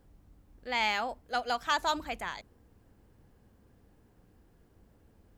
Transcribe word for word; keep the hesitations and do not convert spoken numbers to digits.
แล้วเราเราค่าซ่อมใครจ่าย